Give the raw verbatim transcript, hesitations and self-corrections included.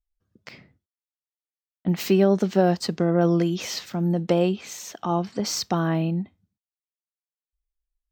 and feel the vertebra release from the base of the spine.